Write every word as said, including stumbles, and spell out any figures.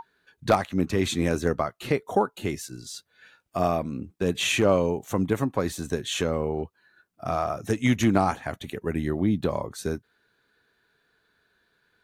documentation he has there about ca- court cases um, that show from different places that show uh, that you do not have to get rid of your weed dogs. That